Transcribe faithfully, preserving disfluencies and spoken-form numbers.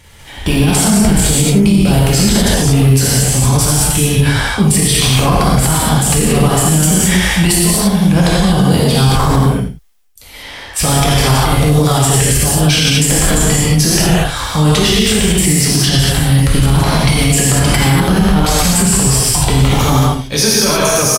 Den Lassern Patienten, die bei Gesundheitsproblemen zuerst zum Hausarzt gehen und sich von dort an Facharzt überweisen lassen, bis zu hundert Euro im Jahr bekommen. Zweiter Tag der Büroreise des bayerischen Ministerpräsidenten Söder. Heute steht für den C S U-Chef eine Privataudienz im Vatikan bei Papst Franziskus auf dem Programm. Es ist bereits das